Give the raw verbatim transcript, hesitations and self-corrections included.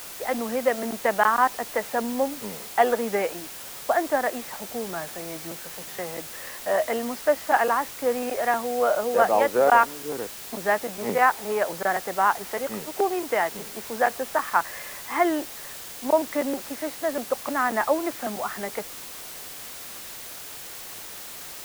لأنه هذا من تبعات التسمم م. الغذائي. وأنت رئيس حكومة سيد يوسف الشاهد، المستشفى العسكري راهو هو يتبع وزارة الدفاع، هي وزارة تبع الفريق الحكومي نتاعك في وزارة الصحة. هل ممكن كيفاش لازم تقنعنا أو نفهموا احنا